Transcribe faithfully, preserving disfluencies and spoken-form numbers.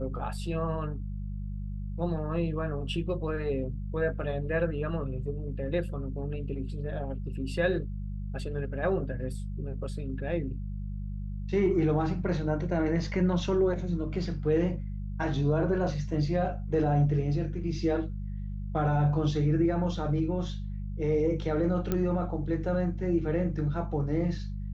educación, cómo hoy, bueno, un chico puede, puede aprender, digamos, desde un teléfono con una inteligencia artificial haciéndole preguntas, es una cosa increíble. Sí, y lo más impresionante también es que no solo eso, sino que se puede ayudar de la asistencia de la inteligencia artificial para conseguir, digamos, amigos eh, que hablen otro idioma completamente diferente, un japonés,